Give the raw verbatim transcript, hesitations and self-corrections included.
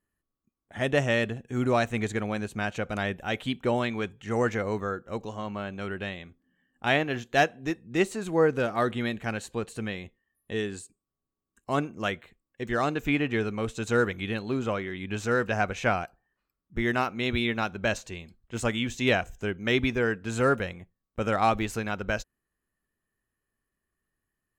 head-to-head, who do I think is going to win this matchup? And I I keep going with Georgia over Oklahoma and Notre Dame. I understand that th- this is where the argument kind of splits to me. Is un like if you're undefeated, you're the most deserving. You didn't lose all year. You deserve to have a shot. But you're not. Maybe you're not the best team. Just like U C F, they're maybe they're deserving, but they're obviously not the best.